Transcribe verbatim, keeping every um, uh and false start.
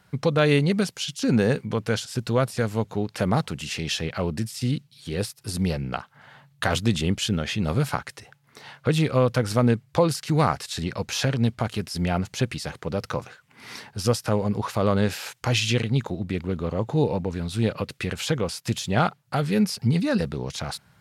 Podaję nie bez przyczyny, bo też sytuacja wokół tematu dzisiejszej audycji jest zmienna. Każdy dzień przynosi nowe fakty. Chodzi o tak zwany Polski Ład, czyli obszerny pakiet zmian w przepisach podatkowych. Został on uchwalony w październiku ubiegłego roku, obowiązuje od pierwszego stycznia, a więc niewiele było czasu.